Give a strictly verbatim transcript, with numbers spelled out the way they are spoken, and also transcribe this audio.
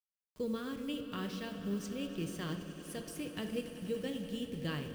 कुमार ने आशा भोसले के साथ सबसे अधिक युगल गीत गाए।